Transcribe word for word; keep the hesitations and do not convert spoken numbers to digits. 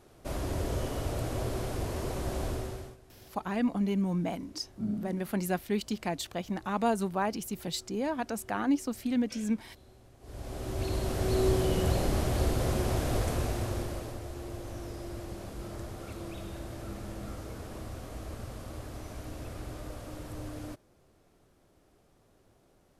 Vor allem um den Moment, mhm. wenn wir von dieser Flüchtigkeit sprechen. Aber soweit ich sie verstehe, hat das gar nicht so viel mit diesem